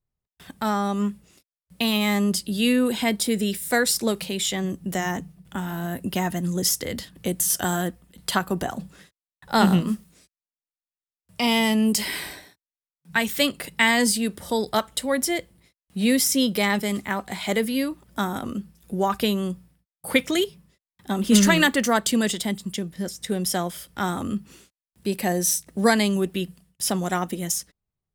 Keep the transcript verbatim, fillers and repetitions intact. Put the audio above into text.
Um, and you head to the first location that uh, Gavin listed. It's uh, Taco Bell. Um, mm-hmm. And I think as you pull up towards it, you see Gavin out ahead of you, um, walking quickly. Um, he's mm-hmm. trying not to draw too much attention to, to himself, um, because running would be somewhat obvious.